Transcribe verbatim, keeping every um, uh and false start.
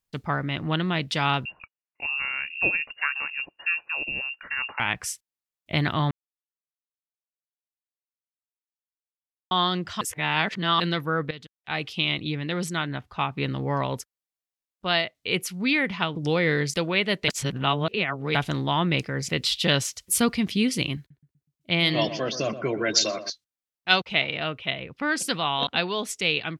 department, one of my jobs and um on not in the verbiage, I can't even, there was not enough coffee in the world. But it's weird how lawyers, the way that they said it, and lawmakers, it's just so confusing. And well, first off, go Red Sox. Okay, okay. First of all, I will state I'm